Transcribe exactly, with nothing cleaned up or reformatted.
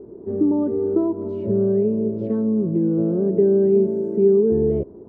một góc trời trăng nửa đời siêu lệ.